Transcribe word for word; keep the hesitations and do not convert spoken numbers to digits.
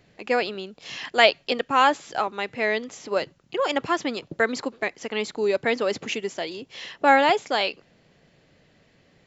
I get what you mean. Like in the past, um, my parents would, you know, in the past when you primary school, pri- secondary school, your parents always push you to study. But I realized like